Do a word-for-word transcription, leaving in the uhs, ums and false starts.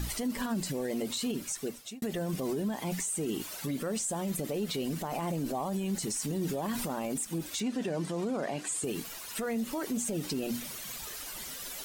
and contour in the cheeks with Juvederm Voluma X C. Reverse signs of aging by adding volume to smooth laugh lines with Juvederm Volure X C. For important safety and